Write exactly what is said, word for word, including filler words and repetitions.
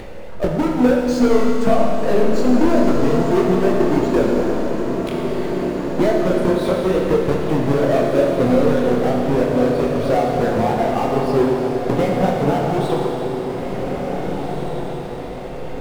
It wouldn't look so tough and so good if we would make a good step. Yeah, but there's certainly a good picture here of the familiar and up to that military for South Carolina. Obviously, the Gamecocks are not used to